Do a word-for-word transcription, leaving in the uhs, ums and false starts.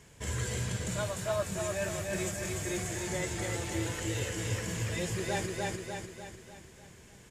тридцать, тридцать, тридцать пять, пять, пять, пять.